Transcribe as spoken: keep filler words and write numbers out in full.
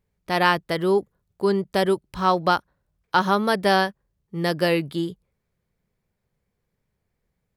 ꯇꯔꯥꯇꯔꯨꯛ ꯀꯨꯟꯇꯔꯨꯛ ꯐꯥꯎꯕ ꯑꯍꯃꯗꯅꯒꯔꯒꯤ